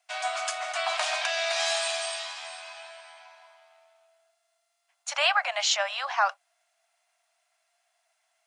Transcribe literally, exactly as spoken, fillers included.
Today we're going to show you how